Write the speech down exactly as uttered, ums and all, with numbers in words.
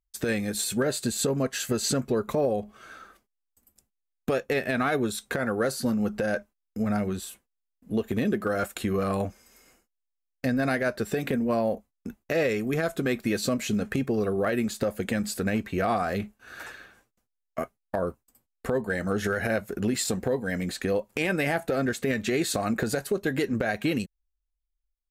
thing. It's rest is so much of a simpler call. But, and I was kind of wrestling with that when I was looking into GraphQL. And then I got to thinking, well, A, we have to make the assumption that people that are writing stuff against an A P I are programmers or have at least some programming skill, and they have to understand JSON because that's what they're getting back anyway.